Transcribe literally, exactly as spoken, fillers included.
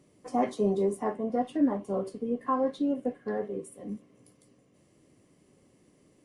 Habitat changes have been detrimental to the ecology of the Kura Basin.